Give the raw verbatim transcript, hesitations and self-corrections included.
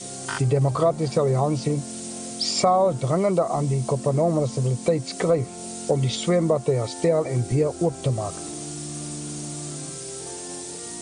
Die Demokratische Alliansie sal dringende aan die Kopanong munisipaliteit skryf om die swembad te herstel en weer oop te maak.